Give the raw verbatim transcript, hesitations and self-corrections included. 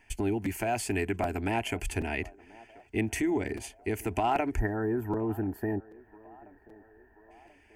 We'll be fascinated by the matchups tonight in two ways. If the bottom pair is Rosen and San